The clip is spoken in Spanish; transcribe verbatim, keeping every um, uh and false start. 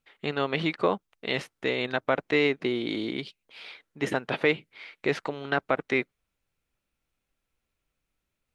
en Nuevo México, este, en la parte de, de Santa Fe, que es como una parte